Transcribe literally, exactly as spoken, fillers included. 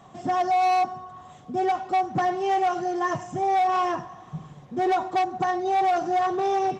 de los compañeros de la C E A, de los compañeros de A M E C,